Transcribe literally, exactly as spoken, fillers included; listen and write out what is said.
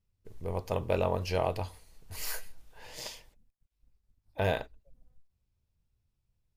Abbiamo fatto una bella mangiata. Eh,